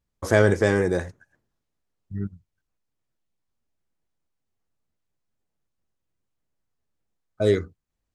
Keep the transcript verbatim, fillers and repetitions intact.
فاهم انا فاهم انا ده. مم. ايوه